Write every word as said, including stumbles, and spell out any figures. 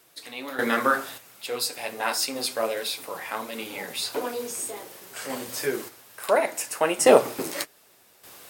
Can anyone remember? Joseph had not seen his brothers for how many years? twenty-seven. twenty-two. Correct, twenty-two.